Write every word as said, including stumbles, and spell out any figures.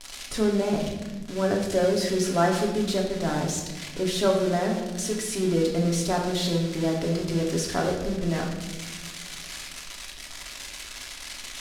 Tournay, one of those whose life would be jeopardized if Chauvelin succeeded in establishing the identity of the Scarlet Pimpernel.